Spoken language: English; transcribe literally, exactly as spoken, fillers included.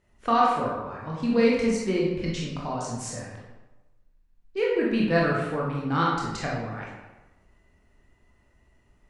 thought for a while. He waved his big, pinching paws and said, "It would be better for me not to tell right."